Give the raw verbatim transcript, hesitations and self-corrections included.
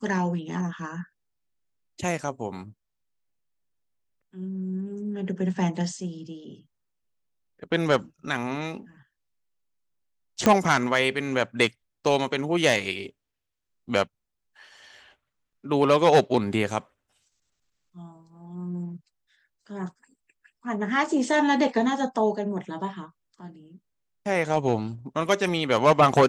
เราอย่างเงี้ยเหรอคะใช่ครับผมอืมมันดูเป็นแฟนตาซีดีจะเป็นแบบหนังค่ะช่วงผ่านวัยเป็นแบบเด็กโตมาเป็นผู้ใหญ่แบบดูแล้วก็อบอุ่นดีครับอ๋อค่ะผ่านมาห้าซีซั่นแล้วเด็กก็น่าจะโตกันหมดแล้วป่ะคะตอนนี้ใช่ครับผมมันก็จะมีแบบว่าบางคน